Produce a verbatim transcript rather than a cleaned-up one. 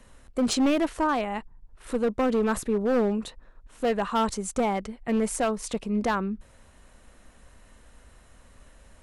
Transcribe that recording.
Then she made a fire, for the body must be warmed, though the heart is dead, and the soul stricken dumb.